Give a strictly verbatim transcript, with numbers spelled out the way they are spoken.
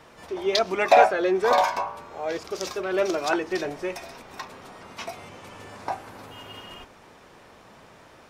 तो ये है बुलेट का साइलेंसर और इसको सबसे पहले हम लगा लेते हैं ढंग से।